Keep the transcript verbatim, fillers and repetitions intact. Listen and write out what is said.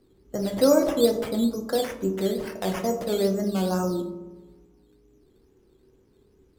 The majority of Timbuka speakers are said to live in Malawi.